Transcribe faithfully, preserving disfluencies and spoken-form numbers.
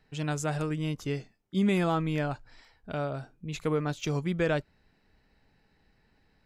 že nás zahrlinete e-mailami a uh, Miška bude mať z čoho vyberať.